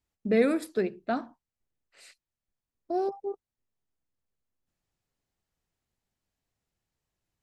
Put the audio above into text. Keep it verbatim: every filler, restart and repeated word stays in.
매울 수도 있다? 어,